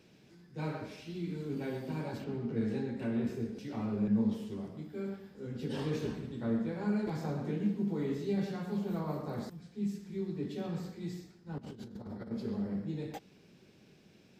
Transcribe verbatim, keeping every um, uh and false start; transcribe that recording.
dar și înaintarea spre un prezent care este și al nostru. Adică, în ce privește critica literară, s-a întâlnit cu poezia și a fost un avantaj. Am scris, scriu, de ce am scris? N-am știut să fac altceva mai bine.